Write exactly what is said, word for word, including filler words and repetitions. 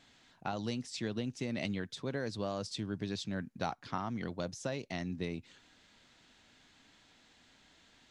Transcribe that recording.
uh, links to your LinkedIn and your Twitter, as well as to repositioner dot com, your website, and the